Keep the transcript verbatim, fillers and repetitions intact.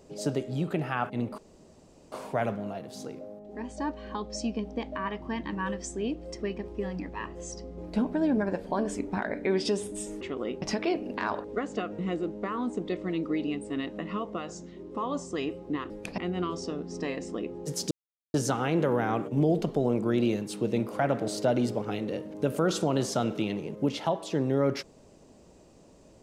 so that you can have an incredible night of sleep. Rest Up helps you get the adequate amount of sleep to wake up feeling your best. Don't really remember the falling asleep part. It was just, truly, I took it out. Rest Up has a balance of different ingredients in it that help us fall asleep, nap, and then also stay asleep. It's designed around multiple ingredients with incredible studies behind it. The first one is suntheanine, which helps your neurotransmitter